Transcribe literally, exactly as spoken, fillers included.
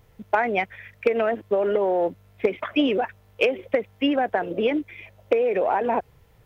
campaña que no es solo festiva, es festiva también, pero a la